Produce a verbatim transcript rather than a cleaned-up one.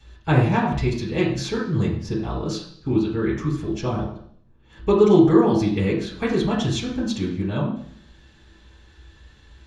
"I have tasted eggs, certainly," said Alice, who was a very truthful child. "But little girls eat eggs quite as much as serpents do, you know."